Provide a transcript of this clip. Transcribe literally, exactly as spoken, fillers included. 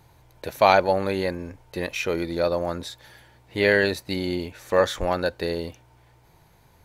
the five only and didn't show you the other ones. Here is the first one that they